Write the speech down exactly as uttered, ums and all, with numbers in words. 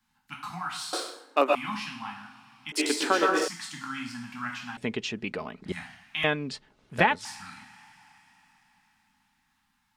The course of the ocean liner, it's to turn it six degrees in the direction I think it should be going. Yeah. And that's...